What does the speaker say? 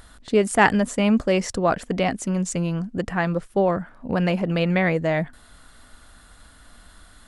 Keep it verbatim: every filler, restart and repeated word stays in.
She had sat in the same place to watch the dancing and singing the time before, when they had made merry there.